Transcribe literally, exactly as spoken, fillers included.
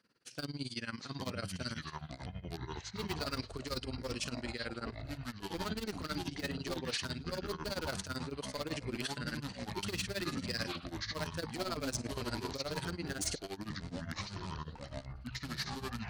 رفتم میگیرم اما رفتن. نمیدانم کجا دنبالشان بگردم. گمان نمی کنم دیگر اینجا باشند. لابد در رفتند و به خارج گریختند. به کشوری دیگر. مرتب جا عوض می کنند و برای همین است که